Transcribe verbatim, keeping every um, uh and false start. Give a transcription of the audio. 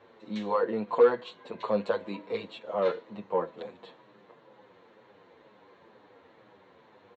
you are encouraged to contact the H R department.